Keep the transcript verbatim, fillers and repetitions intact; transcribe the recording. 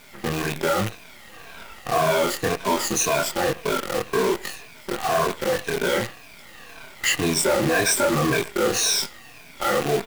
There we go. Uh, I was going to post this last night, but I broke the power connector there. Which means that next time I make this, I will